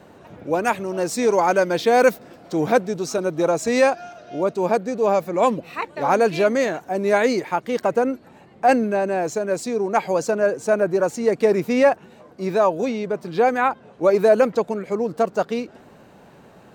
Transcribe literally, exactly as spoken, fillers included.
ونحن نسير على مشارف تهدد السنة الدراسية وتهددها في العمق. على الجميع أن يعي حقيقة أننا سنسير نحو سنة, سنة دراسية كارثية إذا غيبت الجامعة وإذا لم تكن الحلول ترتقي